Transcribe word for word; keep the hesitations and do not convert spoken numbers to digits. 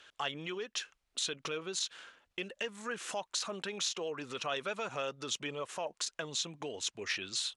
"I knew it," said Clovis. "In every fox-hunting story that I've ever heard, there's been a fox and some gorse bushes."